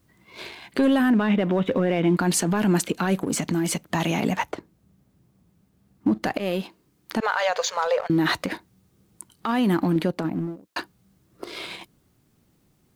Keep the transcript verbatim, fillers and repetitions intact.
Kyllähän vaihdevuosioireiden kanssa varmasti aikuiset naiset pärjäilevät. Mutta ei, tämä ajatusmalli on nähty. Aina on jotain muuta.